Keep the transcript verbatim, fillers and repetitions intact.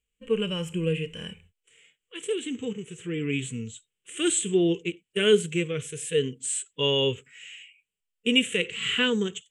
podle vás důležité? I thought it was important for three reasons. First of all, it does give us a sense of, in effect, how much